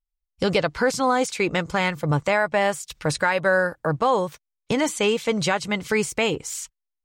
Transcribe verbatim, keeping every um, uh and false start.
You'll get a personalized treatment plan from a therapist, prescriber, or both in a safe and judgment-free space.